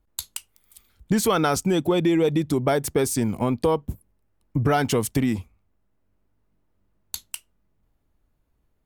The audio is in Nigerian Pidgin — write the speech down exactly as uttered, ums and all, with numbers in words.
This one na snake wey dey ready to bite person on top branch of tree.